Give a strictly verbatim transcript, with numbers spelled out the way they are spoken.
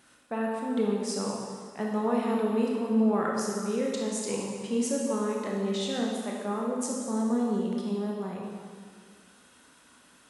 back from doing so, and though I had a week or more of severe testing, peace of mind and the assurance that God would supply my need came at length.